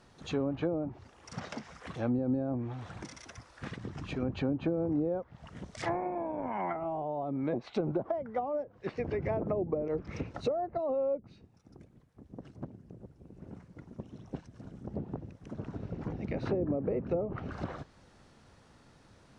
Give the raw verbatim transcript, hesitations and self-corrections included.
Chewing, chewing. Yum, yum, yum. Chewing, chewing, chewing. Yep. Oh, I missed him. Daggone it. I think I know better. Circle hooks. I think I saved my bait though.